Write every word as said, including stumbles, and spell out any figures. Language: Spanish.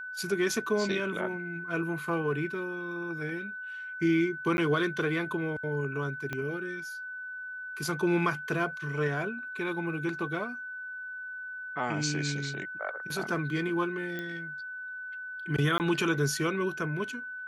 Siento que ese es como sí, mi álbum, claro. álbum favorito de él. Y bueno, igual entrarían como los anteriores, que son como más trap real, que era como lo que él tocaba. Ah, sí, sí, sí, Y claro, esos claro. también igual me, me llaman mucho la atención, me gustan mucho.